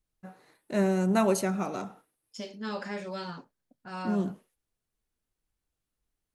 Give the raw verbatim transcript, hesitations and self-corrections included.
嗯，那我想好了。行，那我开始问了。呃，嗯，